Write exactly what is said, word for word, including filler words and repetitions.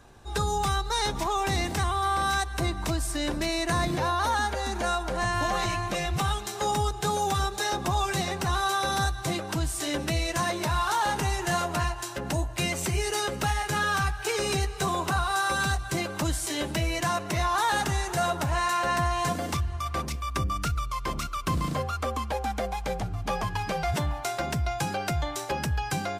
दुआ में भोलेनाथ खुश मेरा यार रवे कोई के मांगू दुआ में भोलेनाथ खुश मेरा यार रवे उके सिर पे राखी तू हाथ खुश मेरा प्यार रवे।